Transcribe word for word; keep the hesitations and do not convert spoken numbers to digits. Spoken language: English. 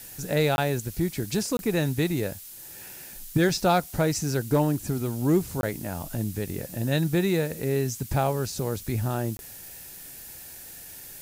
A I is the future. Just look at NVIDIA. Their stock prices are going through the roof right now, NVIDIA. And NVIDIA is the power source behind